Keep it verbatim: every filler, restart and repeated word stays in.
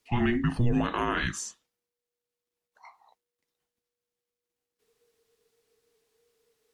swimming before my eyes.